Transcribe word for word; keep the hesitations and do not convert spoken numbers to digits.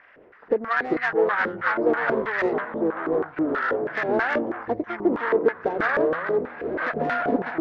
Good morning, everyone. How's everyone doing? Hello? I think I can hear a bit better.